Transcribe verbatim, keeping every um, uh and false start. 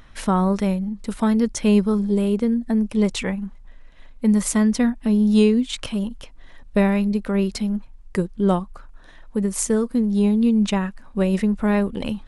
filed in to find a table laden and glittering. In the center, a huge cake bearing the greeting, "Good luck," with a silken Union Jack waving proudly.